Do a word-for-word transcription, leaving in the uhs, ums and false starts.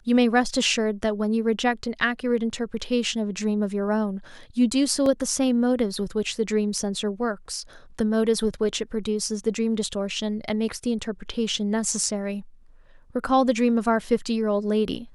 You may rest assured that when you reject an accurate interpretation of a dream of your own, you do so with the same motives with which the dream censor works, the motives with which it produces the dream distortion and makes the interpretation necessary. Recall the dream of our fifty-year-old lady.